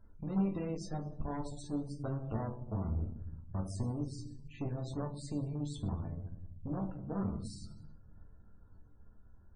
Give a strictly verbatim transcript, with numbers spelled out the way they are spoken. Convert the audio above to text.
Many days have passed since that dark one, but since she has not seen him smile, not once.